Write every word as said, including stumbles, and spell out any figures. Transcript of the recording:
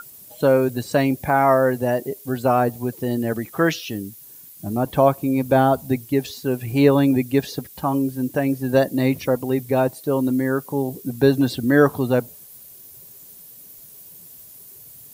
also the same power that resides within every Christian. I'm not talking about the gifts of healing, the gifts of tongues and things of that nature. I believe God's still in the miracle, the business of miracles. I